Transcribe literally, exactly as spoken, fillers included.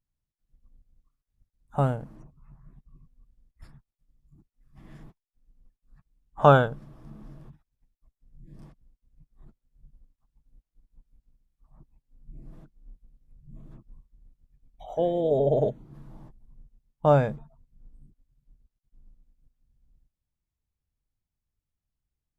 はい。はい。ほう。はい。